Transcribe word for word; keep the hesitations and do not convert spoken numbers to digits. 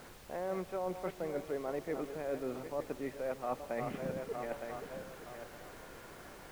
Um, John, first thing going through many people's heads is, what did you say at half time?